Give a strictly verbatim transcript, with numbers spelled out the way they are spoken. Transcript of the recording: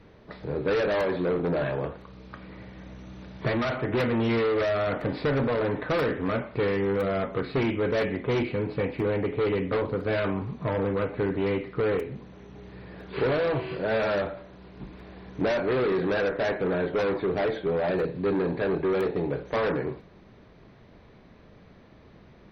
Uh, they had always lived in Iowa. They must have given you uh, considerable encouragement to uh, proceed with education, since you indicated both of them only went through the eighth grade. Well, uh, not really. As a matter of fact, when I was going through high school, I didn't intend to do anything but farming.